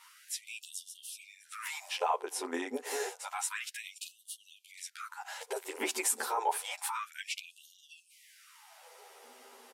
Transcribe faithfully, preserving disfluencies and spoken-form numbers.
Stapel zu legen, sodass, wenn ich da irgendwie Käse packe, dass den wichtigsten Kram auf jeden Fall auf einen Stapel.